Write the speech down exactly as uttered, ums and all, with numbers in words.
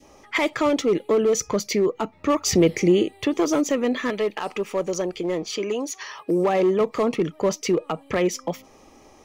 Headcount will always cost you approximately two thousand seven hundred up to four thousand Kenyan shillings, while low count will cost you a price of